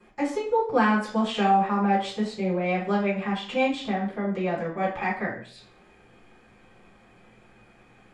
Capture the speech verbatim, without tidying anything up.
A single glance will show how much this new way of living has changed him from the other woodpeckers.